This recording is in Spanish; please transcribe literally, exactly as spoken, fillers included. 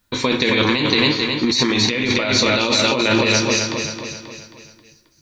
Fue anteriormente un cementerio para soldados holandeses.